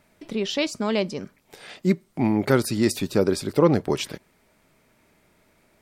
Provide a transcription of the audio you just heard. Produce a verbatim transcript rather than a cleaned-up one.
три шесть ноль один. И, кажется, есть ведь адрес электронной почты.